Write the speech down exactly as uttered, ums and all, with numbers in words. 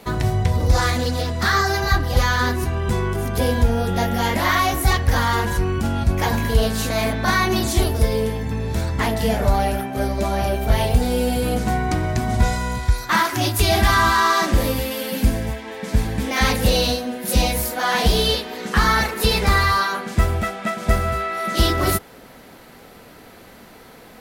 Пламенем алым объят, в дыму догорает закат, как вечная память живых о героях былой войны. Ах, ветераны, наденьте свои ордена и пусть